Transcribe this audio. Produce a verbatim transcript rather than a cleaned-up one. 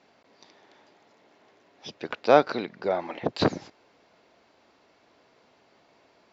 спектакль гамлет